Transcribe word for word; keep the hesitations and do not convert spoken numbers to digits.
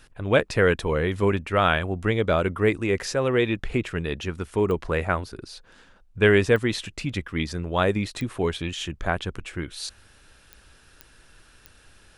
and wet territory voted dry will bring about a greatly accelerated patronage of the photoplay houses. There is every strategic reason why these two forces should patch up a truce.